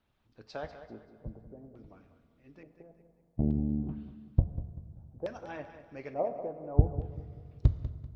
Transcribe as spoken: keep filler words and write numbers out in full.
attack with, on the string with my index here. Then I make another seven note